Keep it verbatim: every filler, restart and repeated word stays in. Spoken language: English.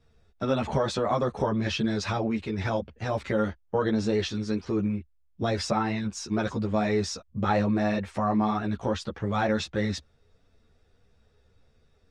And then, of course, our other core mission is how we can help healthcare organizations, including life science, medical device, biomed, pharma, and of course, the provider space,